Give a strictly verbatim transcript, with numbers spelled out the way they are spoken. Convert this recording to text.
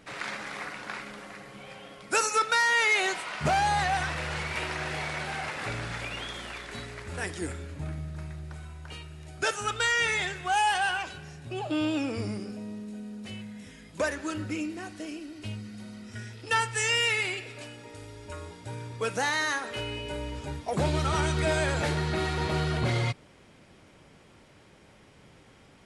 This is a man's prayer. Thank you. This is a man's prayer. Mm-hmm. But it wouldn't be nothing, nothing without a woman or a girl.